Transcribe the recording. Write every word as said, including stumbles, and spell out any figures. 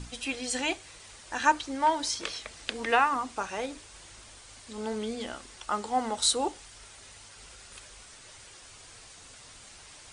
J'utiliserai rapidement aussi. Ou là, hein, pareil, ils en ont mis un grand morceau.